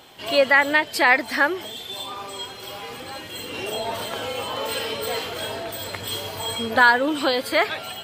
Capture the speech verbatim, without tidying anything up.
केदारनाथ चार धाम दारुण হয়েছে।